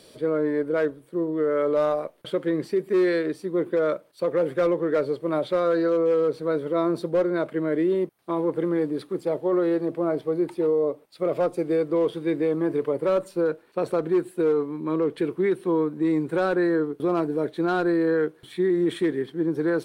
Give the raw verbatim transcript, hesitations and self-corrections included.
Celor drive-thru la Shopping City, sigur că s-au clarificat lucruri, ca să spun așa, el se va desfășura în subordinea primăriei. Am avut primele discuții acolo, ei ne pun la dispoziție o suprafață de două sute de metri pătrați. S-a stabilit, mă rog, circuitul de intrare, zona de vaccinare și ieșire. Și, bineînțeles,